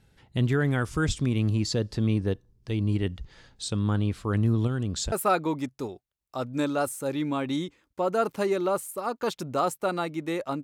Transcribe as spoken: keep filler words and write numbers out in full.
And during our first meeting, he said to me that they needed some money for a new learning center. ಸಾಗೋಗಿತ್ತು. ಅದ್ನೆಲ್ಲ ಸರಿ ಮಾಡಿ ಪದಾರ್ಥ ಎಲ್ಲ ಸಾಕಷ್ಟು ದಾಸ್ತಾನಾಗಿದೆ ಅಂತ